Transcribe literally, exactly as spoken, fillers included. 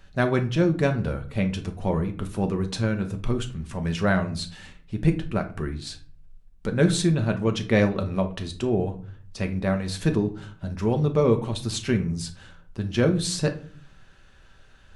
Now when Joe Gander came to the quarry before the return of the postman from his rounds, he picked blackberries. But no sooner had Roger Gale unlocked his door, taken down his fiddle and drawn the bow across the strings, than Joe set